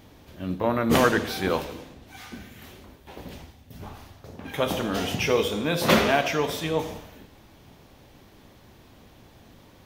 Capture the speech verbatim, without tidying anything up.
and Bona Nordic seal. The customer has chosen this, the natural seal.